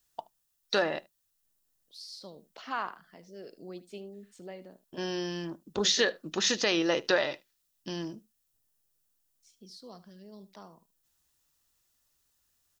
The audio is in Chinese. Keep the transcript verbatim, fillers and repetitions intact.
对。手帕还是围巾之类的？嗯，不是，不是这一类，对。嗯。洗漱完可能会用到。